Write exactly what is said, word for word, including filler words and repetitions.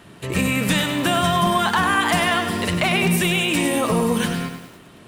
Even though I am an eighteen-year-old